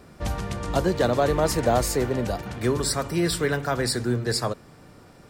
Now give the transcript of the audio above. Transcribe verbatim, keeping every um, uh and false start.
අද ජනවාරි මාසේ දාස් හය වෙනිදා ගෙවුණු සතියේ ශ්‍රී ලංකාවේ සිදුවීම් දෙස